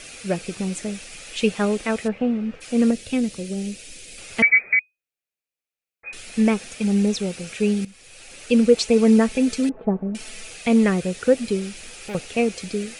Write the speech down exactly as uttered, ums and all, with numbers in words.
recognize her. She held out her hand in a mechanical way, and met in a miserable dream, in which they were nothing to each other, and neither could do or cared to do